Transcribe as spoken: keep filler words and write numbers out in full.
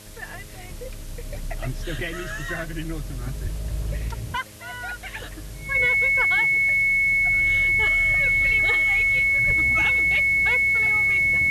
I'm still getting used to driving in automatic. We're nearly done. Hopefully we'll make it to the summit. Hopefully we'll make it.